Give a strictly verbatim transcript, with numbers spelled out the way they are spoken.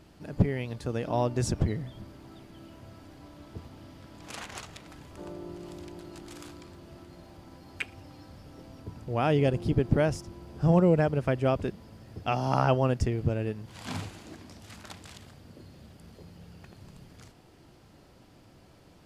appearing until they all disappear. Wow, you gotta keep it pressed. I wonder what happened if I dropped it. Ah, I wanted to, but I didn't.